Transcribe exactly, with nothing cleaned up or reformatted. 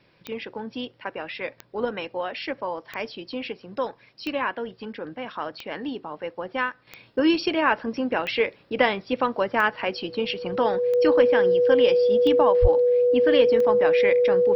军事攻击。他表示，无论美国是否采取军事行动，叙利亚都已经准备好全力保卫国家。由于叙利亚曾经表示，一旦西方国家采取军事行动，就会向以色列袭击报复。以色列军方表示，正部